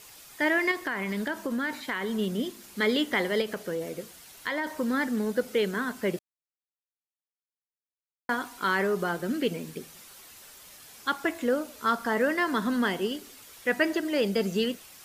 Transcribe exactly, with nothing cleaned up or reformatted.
Corona కారణంగా కుమార్ శాలినిని మళ్ళీ కలవలేకపోయాడు. అలా కుమార్ మూగ ప్రేమ అక్కడి ఆరో భాగం వినండి. అప్పట్లో ఆ కరోనా మహమ్మారి ప్రపంచంలో ఎందరి జీవిత